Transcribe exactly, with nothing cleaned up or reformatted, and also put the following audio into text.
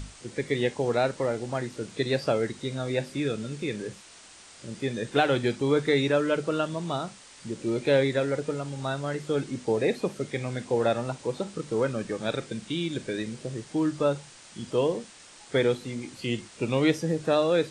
Él te quería cobrar por algo, Marisol quería saber quién había sido, ¿no entiendes? ¿No entiendes? Claro, yo tuve que ir a hablar con la mamá, yo tuve que ir a hablar con la mamá de Marisol y por eso fue que no me cobraron las cosas, porque bueno, yo me arrepentí, le pedí muchas disculpas y todo, pero si, si tú no hubieses estado eso,